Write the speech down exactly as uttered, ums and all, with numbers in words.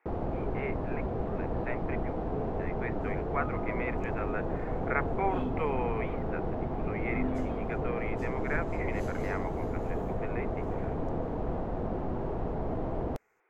e le culle sempre più finte. Questo è il quadro che emerge dal rapporto Istat diffuso ieri sugli indicatori demografici. Ne parliamo con